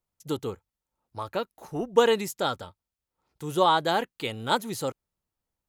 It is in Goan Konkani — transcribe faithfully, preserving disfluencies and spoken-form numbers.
दोतोर, "म्हाका खूब बरें दिसता आतां. तुजो आदार केन्नाच विसरना."